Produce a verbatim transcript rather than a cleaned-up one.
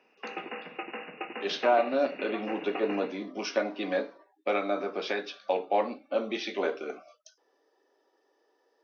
És que Anna ha vingut aquest matí buscant Quimet per anar de passeig al pont amb bicicleta.